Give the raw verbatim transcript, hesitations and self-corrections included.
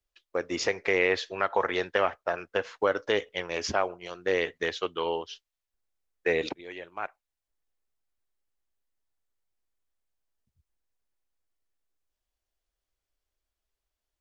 pues dicen que es una corriente bastante fuerte en esa unión de, de esos dos, del río y el mar.